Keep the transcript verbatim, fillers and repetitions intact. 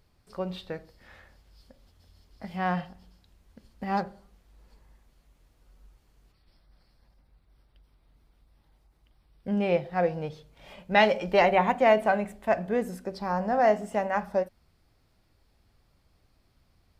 Grundstück. Ja, ja, nee, habe ich nicht. Ich meine, der, der hat ja jetzt auch nichts Böses getan, ne? Weil es ist ja nachvollziehbar.